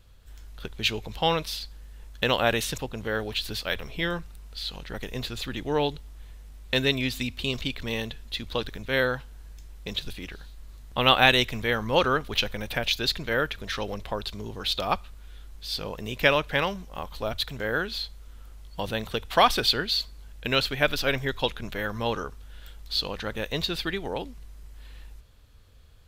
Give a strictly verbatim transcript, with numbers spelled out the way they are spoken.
Click Visual Components, and I'll add a simple conveyor, which is this item here. So I'll drag it into the three D world, and then use the P M P command to plug the conveyor into the feeder. I'll now add a conveyor motor, which I can attach to this conveyor to control when parts move or stop. So in the catalog panel, I'll collapse conveyors. I'll then click processors, and notice we have this item here called conveyor motor. So I'll drag that into the three D world.